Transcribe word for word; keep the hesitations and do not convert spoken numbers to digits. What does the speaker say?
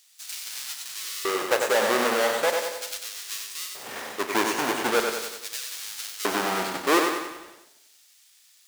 passer un bon moment ensemble, et puis aussi de soumettre